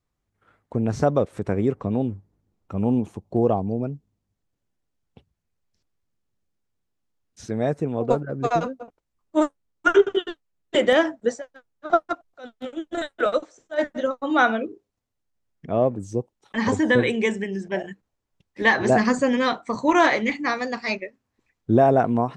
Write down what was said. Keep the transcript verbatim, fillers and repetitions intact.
كنا سبب في تغيير قانون قانون في الكورة عموما. سمعت الموضوع ده قبل كده؟ كل ده بسبب قانون الاوف سايد اللي هم عملوه. اه بالظبط. انا حاسه ده اوفسايد. بانجاز بالنسبه لنا. لا بس انا لا حاسه ان انا فخوره ان احنا عملنا حاجه. لا لا ما